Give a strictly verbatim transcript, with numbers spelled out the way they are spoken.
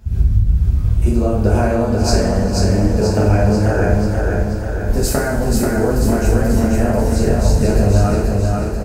He loved the Highland and Salem and Salem. He built the Highland area. His family was worth much more than anything else.